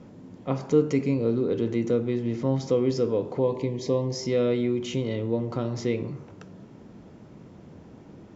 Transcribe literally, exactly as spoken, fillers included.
after taking a look at the database we found stories about Quah Kim Song Seah Eu Chin and Wong Kan Seng